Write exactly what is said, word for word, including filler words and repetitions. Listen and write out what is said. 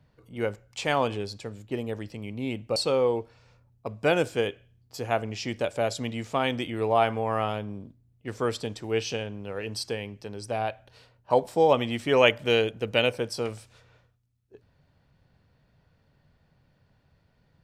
you have challenges in terms of getting everything you need, but also a benefit to having to shoot that fast. I mean, do you find that you rely more on your first intuition or instinct, and is that helpful? I mean, do you feel like the, the benefits of